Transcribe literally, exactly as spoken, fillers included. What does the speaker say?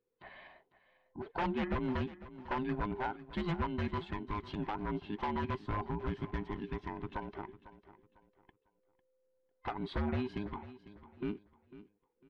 关于人类、关于文化这些人类的选择，情感能提高你的社会，会是变成一个什么的状态？感受内心吧。嗯。